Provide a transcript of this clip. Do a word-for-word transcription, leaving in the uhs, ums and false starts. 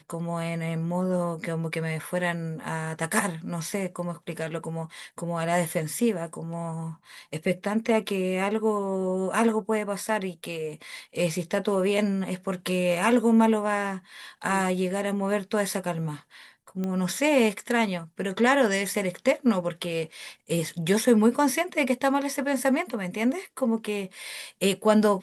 como en el modo que como que me fueran a atacar, no sé cómo explicarlo, como, como a la defensiva, como expectante a que algo, algo puede pasar y que eh, si está todo bien es porque algo malo va a llegar a mover toda esa calma. Como no sé, es extraño, pero claro, debe ser externo porque es, yo soy muy consciente de que está mal ese pensamiento, ¿me entiendes? Como que eh, cuando